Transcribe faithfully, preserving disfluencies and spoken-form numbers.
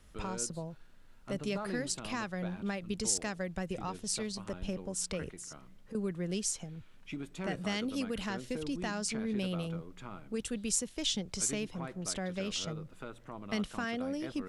possible that the accursed cavern might be discovered by the officers of the Papal States, who would release him, that then he would have fifty thousand remaining, which would be sufficient to save him from starvation. And finally, he